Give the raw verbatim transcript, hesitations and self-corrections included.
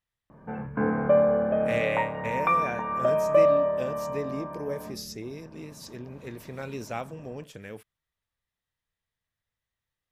É, é, antes dele, antes dele ir pro U F C, ele, ele, ele finalizava um monte, né?